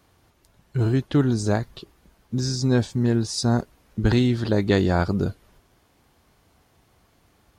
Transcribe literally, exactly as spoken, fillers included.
Rue Toulzac, dix-neuf mille cent Brive-la-Gaillarde